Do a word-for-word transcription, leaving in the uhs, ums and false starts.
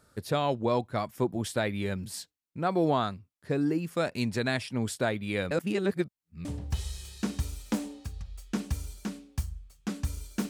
Qatar World Cup football stadiums. Number one, Khalifa International Stadium. If you look at